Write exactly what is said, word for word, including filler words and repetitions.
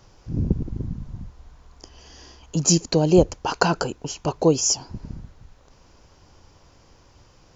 иди в туалет покакай успокойся